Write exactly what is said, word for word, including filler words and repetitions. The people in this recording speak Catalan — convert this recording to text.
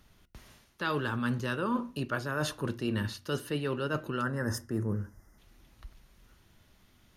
Taula, menjador i pesades cortines, tot feia olor de colònia d'espígol.